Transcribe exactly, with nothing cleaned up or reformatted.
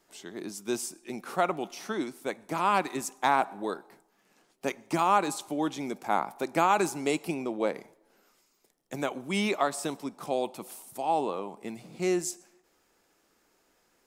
is this incredible truth that God is at work, that God is forging the path, that God is making the way, and that we are simply called to follow in his